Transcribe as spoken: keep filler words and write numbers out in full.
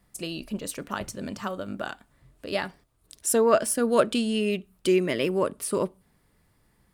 you can just reply to them and tell them, but but yeah. So what so what do you do, Millie? What sort of